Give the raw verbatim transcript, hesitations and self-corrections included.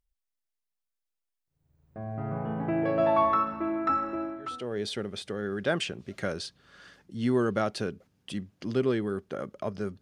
Your story is sort of a story of redemption because you were about to, you literally were of the